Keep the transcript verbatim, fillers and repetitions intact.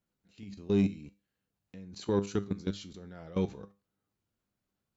Keith Lee and Swerve Strickland's issues are not over.